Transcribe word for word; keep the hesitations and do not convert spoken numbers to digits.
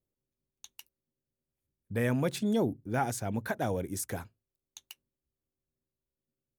Da yammacin yau za a samu kaɗawar iska.